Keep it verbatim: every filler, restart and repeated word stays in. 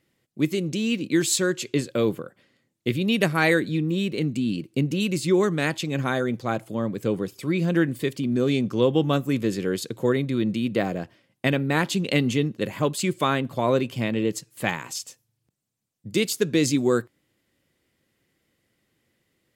With Indeed, your search is over. If you need to hire, you need Indeed. Indeed is your matching and hiring platform with over three hundred fifty million global monthly visitors, according to Indeed data, and a matching engine that helps you find quality candidates fast. Ditch the busy work